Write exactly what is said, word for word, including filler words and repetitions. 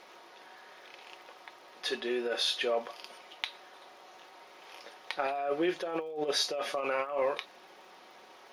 to do this job. Uh, we've done all the stuff on our